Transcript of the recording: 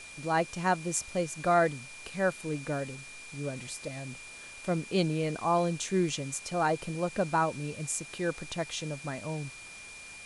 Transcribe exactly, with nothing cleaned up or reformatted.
I'd like to have this place guarded, carefully guarded, you understand, from any and all intrusions till I can look about me and secure protection of my own.